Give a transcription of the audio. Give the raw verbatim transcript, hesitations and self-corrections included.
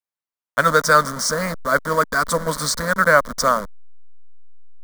I know that sounds insane, but I feel like that's almost the standard half the time.